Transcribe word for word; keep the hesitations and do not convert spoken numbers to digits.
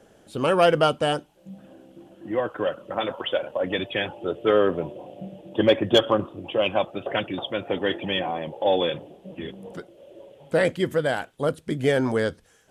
So am I right about that? You are correct, one hundred percent. If I get a chance to serve and to make a difference and try and help this country that's been so great to me, I am all in. Thank you. Thank you for that. Let's begin with